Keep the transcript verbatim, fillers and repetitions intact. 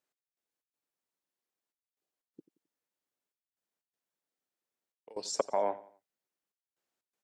هو الصراحة اه